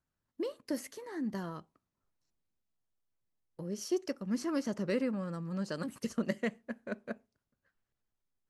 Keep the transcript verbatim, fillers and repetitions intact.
ミント好きなんだ。美味しいっていうか、むしゃむしゃ食べるようなものじゃないけどね。